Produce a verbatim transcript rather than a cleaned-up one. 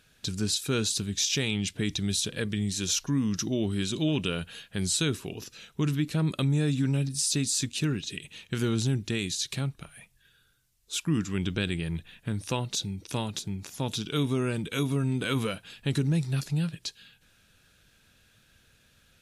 of this first of exchange paid to Mister Ebenezer Scrooge or his order, and so forth, would have become a mere United States security if there was no days to count by. Scrooge went to bed again, and thought and thought and thought it over and over and over, and could make nothing of it.